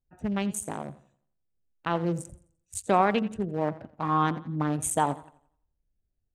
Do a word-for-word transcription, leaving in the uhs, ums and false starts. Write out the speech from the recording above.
to myself. I was starting to work on myself.